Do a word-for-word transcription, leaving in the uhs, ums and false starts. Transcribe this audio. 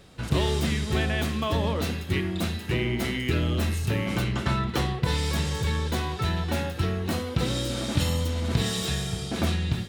Told you anymore, it'd be obscene.